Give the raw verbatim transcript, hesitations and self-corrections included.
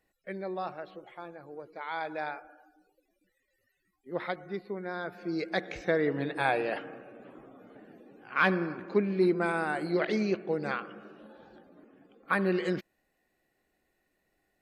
إن الله سبحانه وتعالى يحدثنا في أكثر من آية عن كل ما يعيقنا عن الانفاق